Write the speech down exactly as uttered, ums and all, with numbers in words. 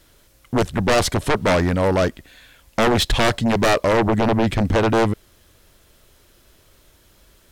with Nebraska football, you know, like always talking about, oh, we're going to be competitive.